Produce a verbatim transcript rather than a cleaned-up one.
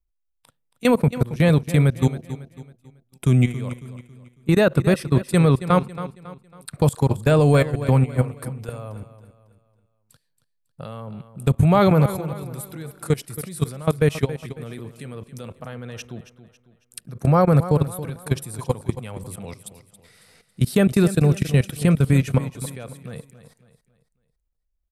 Имахме предложение да отиваме до, до Ню Йорк. Идеята беше да отиваме до там, по-скоро Делауер, до Ню Йорк, да, да помагаме на хората да строят къщи. В смисъл за нас беше опит, нали, да отиваме да, да направим нещо, да помагаме на хората да строят къщи за хора, които нямат възможност. И хем ти да се научиш нещо, хем да видиш малко свят.